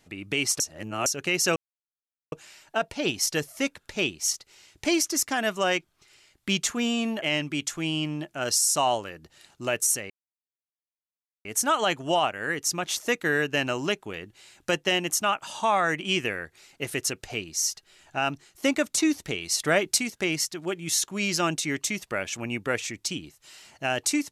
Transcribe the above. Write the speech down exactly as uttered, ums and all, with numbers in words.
be based in us. Okay, so a paste, a thick paste. Paste is kind of like between and between a solid, let's say. It's not like water, it's much thicker than a liquid, but then it's not hard either if it's a paste. Um, think of toothpaste, right? Toothpaste, what you squeeze onto your toothbrush when you brush your teeth. Uh, toothpaste